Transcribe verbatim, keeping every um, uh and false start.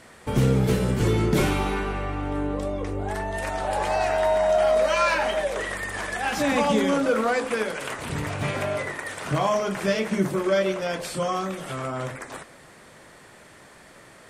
Thank you. London right there. Colin, thank you for writing that song. Uh,